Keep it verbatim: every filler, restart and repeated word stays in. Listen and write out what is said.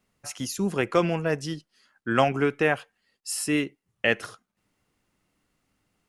ce qui s'ouvre. Et comme on l'a dit, l'Angleterre, c'est être